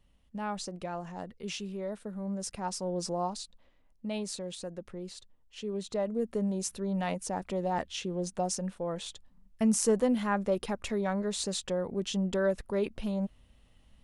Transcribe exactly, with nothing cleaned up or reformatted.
"Now," said Galahad, "is she here for whom this castle was lost?" "Nay, sir," said the priest, "she was dead within these three nights after that she was thus enforced. And sithen have they kept her younger sister, which endureth great pain."